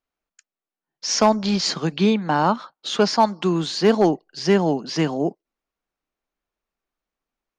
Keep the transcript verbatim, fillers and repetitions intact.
cent dix rue Guillemard, soixante-douze, zéro zéro zéro